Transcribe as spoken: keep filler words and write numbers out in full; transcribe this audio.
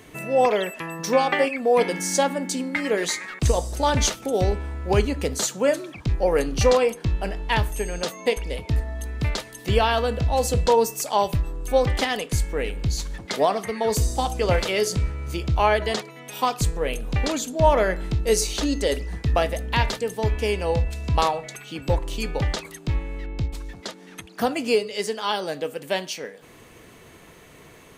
water, dropping more than seventy meters to a plunge pool where you can swim or enjoy an afternoon of picnic. The island also boasts of volcanic springs. One of the most popular is the Ardent Hot Spring, whose water is heated by the active volcano Mount Hibok-Hibok. Camiguin is an island of adventure.